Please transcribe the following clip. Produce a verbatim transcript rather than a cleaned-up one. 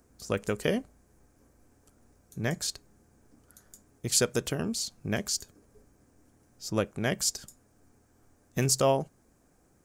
Select OK. Next. Accept the terms. Next. Select Next. Install.